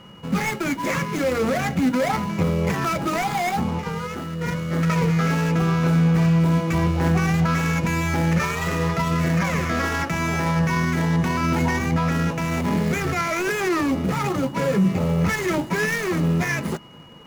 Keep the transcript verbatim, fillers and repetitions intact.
Baby, can you wrap it up in my blood? Be my little powder, baby. Be your baby.